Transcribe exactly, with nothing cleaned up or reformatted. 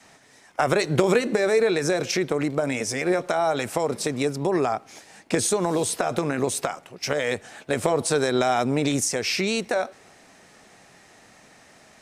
Avre- dovrebbe avere l'esercito libanese, in realtà le forze di Hezbollah che sono lo Stato nello Stato, cioè le forze della milizia sciita